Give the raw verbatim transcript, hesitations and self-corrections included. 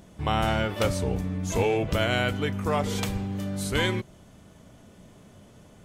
My vessel so badly crushed, sin